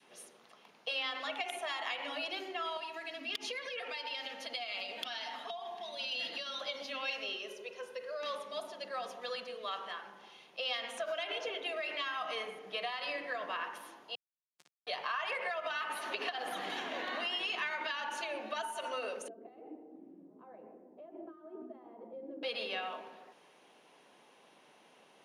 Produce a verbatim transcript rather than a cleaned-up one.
And like I said, I know you didn't know you were going to be a cheerleader by the end of today, but hopefully you'll enjoy these because the girls, most of the girls really do love them. And so what I need you to do right now is get out of your girl box. Get out of your girl box because we are about to bust some moves, okay? All right, as Molly said in the video,